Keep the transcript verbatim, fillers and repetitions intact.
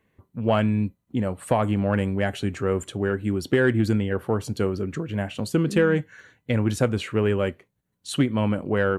one, you know, foggy morning, we actually drove to where he was buried. He was in the Air Force, and so it was a Georgia National Cemetery. Mm-hmm. And we just had this really like sweet moment where